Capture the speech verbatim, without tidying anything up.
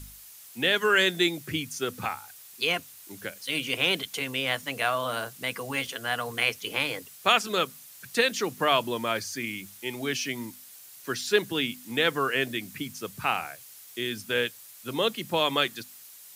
Never-ending pizza pie. Yep. Okay. As soon as you hand it to me, I think I'll uh, make a wish on that old nasty hand. Possum, a potential problem I see in wishing for simply never-ending pizza pie is that the monkey paw might just